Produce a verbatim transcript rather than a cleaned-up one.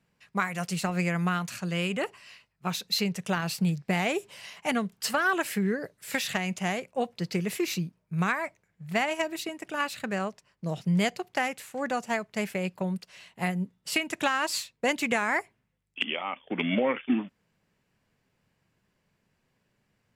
Maar dat is alweer een maand geleden. Was Sinterklaas niet bij. En om twaalf uur verschijnt hij op de televisie. Maar wij hebben Sinterklaas gebeld. Nog net op tijd voordat hij op tv komt. En Sinterklaas, bent u daar? Ja, goedemorgen.